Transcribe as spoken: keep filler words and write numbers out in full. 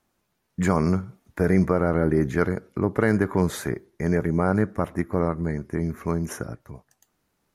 John, per imparare a leggere, lo prende con sé e ne rimane particolarmente influenzato.